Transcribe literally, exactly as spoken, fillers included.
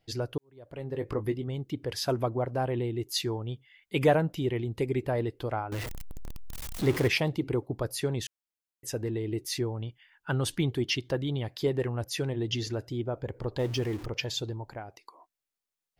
legislatori a prendere provvedimenti per salvaguardare le elezioni e garantire l'integrità elettorale. Le crescenti preoccupazioni sulla sicurezza delle elezioni hanno spinto i cittadini a chiedere un'azione legislativa per proteggere il processo democratico.